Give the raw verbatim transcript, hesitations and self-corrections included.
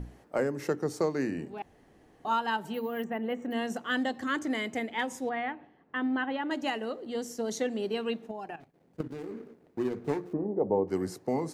I am Shakasali. All our viewers and listeners on the continent and elsewhere, I'm Mariama Diallo, your social media reporter. Today, we are talking about the response